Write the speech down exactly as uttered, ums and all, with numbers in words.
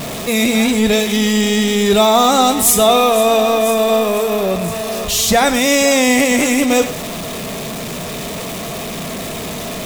ایران سان شمیم